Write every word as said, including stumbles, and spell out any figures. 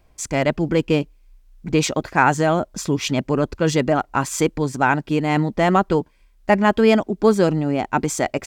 České republiky. Když odcházel, slušně podotkl, že byl asi pozván k jinému tématu, tak na to jen upozorňuje, aby se